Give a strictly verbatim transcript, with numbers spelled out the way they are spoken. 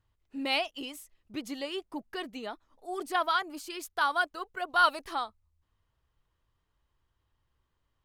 ਮੈਂ ਇਸ ਬਿਜਲਈ ਕੁੱਕਰ ਦੀਆਂ ਊਰਜਾਵਾਨ ਵਿਸ਼ੇਸ਼ਤਾਵਾਂ ਤੋਂ ਪ੍ਰਭਾਵਿਤ ਹਾਂ!